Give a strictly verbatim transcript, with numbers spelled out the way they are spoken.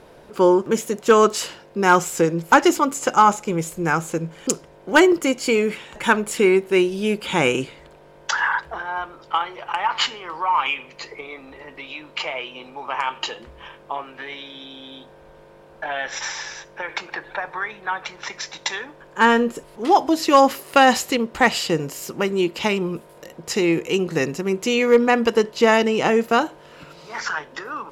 Mister George Nelson. I just wanted to ask you, Mister Nelson, when did you come to the U K? Um, I, I actually arrived in the U K in Wolverhampton on the uh, thirteenth of February nineteen sixty-two. And what was your first impressions when you came to England? I mean, do you remember the journey over? Yes, I do.